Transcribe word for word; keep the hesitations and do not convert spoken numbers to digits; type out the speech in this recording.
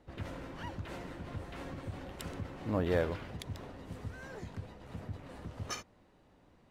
No llego.